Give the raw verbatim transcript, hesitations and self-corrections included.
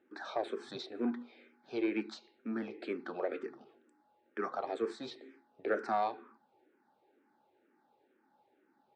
haasofsiisni hundi hiriirichi milkiin xumurame jedhu. Dura kan haasofsiisne dura taa'aa